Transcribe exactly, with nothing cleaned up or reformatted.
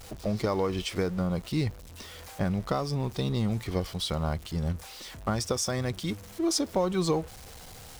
cupom que a loja estiver dando aqui. É, no caso não tem nenhum que vai funcionar aqui, né? Mas tá saindo aqui e você pode usar o